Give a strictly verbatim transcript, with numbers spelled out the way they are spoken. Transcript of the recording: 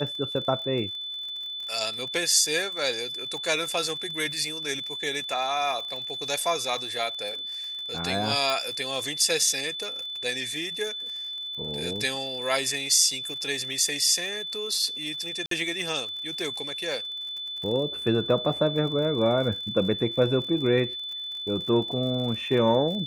esse seu setup aí? Ah, meu P C, velho, eu tô querendo fazer um upgradezinho nele, porque ele tá, tá um pouco defasado já até. Eu, ah, tenho, é? uma, eu tenho uma vinte sessenta da Nvidia, oh. eu tenho um Ryzen cinco três mil e seiscentos e trinta e dois gigas de RAM. E o teu, como é que é? Pô, tu fez até eu passar vergonha agora. Eu também tem que fazer o upgrade. Eu tô com um Xeon